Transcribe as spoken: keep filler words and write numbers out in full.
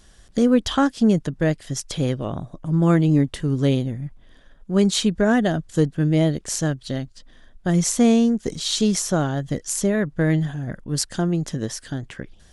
They were talking at the breakfast table a morning or two later, when she brought up the dramatic subject by saying that she saw that Sarah Bernhardt was coming to this country.